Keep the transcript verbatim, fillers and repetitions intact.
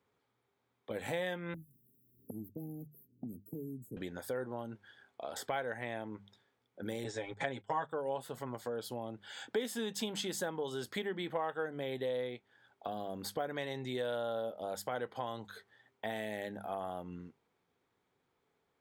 But him, he's back. Cage will be in the third one. Uh, Spider-Ham, amazing. Penny Parker, also from the first one. Basically, the team she assembles is Peter B. Parker and Mayday, um, Spider-Man India, uh, Spider-Punk, and um,